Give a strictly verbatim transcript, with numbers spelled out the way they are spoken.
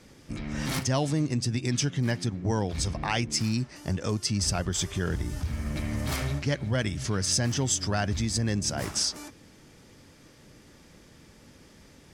delving into the interconnected worlds of I T and O T cybersecurity. Get ready for essential strategies and insights.